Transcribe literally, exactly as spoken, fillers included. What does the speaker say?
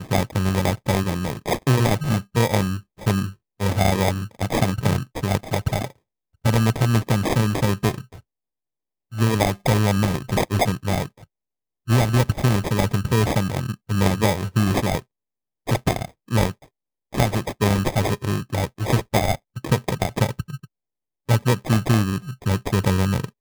Later in the next segment, all of the bottom from her um, at some point like her cat. But then the tummy then turned so big, you're like going on minute that it isn't like, you have the opportunity to like employ someone in their role who's like, just there, like, has experience, has it all, like, it's just there, equipped at that job. Like, what do you do, like, with a limit?